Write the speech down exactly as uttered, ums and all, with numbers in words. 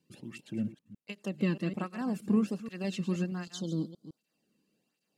слушателям. Это пятая программа. В прошлых передачах уже начали